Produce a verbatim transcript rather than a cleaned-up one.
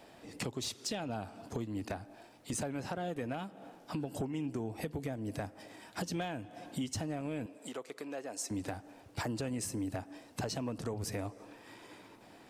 결코 쉽지 않아 보입니다. 이 삶을 살아야 되나 한번 고민도 해보게 합니다. 하지만 이 찬양은 이렇게 끝나지 않습니다. 반전이 있습니다. 다시 한번 들어보세요.